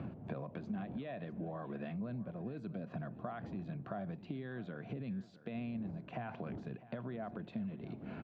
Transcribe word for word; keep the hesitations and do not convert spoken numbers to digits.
Philip is not yet at war with England, but Elizabeth and her proxies and privateers are hitting Spain and the Catholics at every opportunity,